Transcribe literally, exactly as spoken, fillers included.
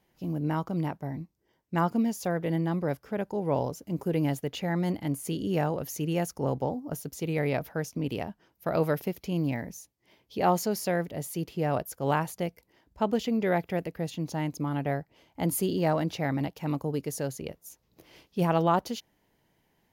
With Malcolm Netburn. Malcolm has served in a number of critical roles, including as the chairman and C E O of C D S Global, a subsidiary of Hearst Media, for over fifteen years. He also served as C T O at Scholastic, publishing director at the Christian Science Monitor, and C E O and chairman at Chemical Week Associates. He had a lot to